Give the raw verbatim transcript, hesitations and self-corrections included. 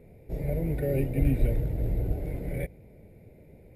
Warum kann ich genießen?